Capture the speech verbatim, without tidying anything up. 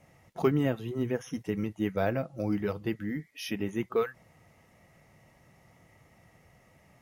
Les premières universités médiévales ont eu leurs débuts chez les écoles.